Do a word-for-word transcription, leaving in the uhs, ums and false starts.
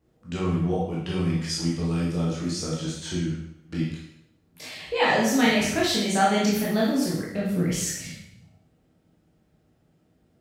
doing what we're doing because we believe those risks are just too big. Yeah, that's my next question is, are there different levels of, of risk?